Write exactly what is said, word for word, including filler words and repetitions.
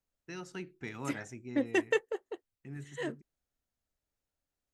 Teo soy peor, así que en ese sentido.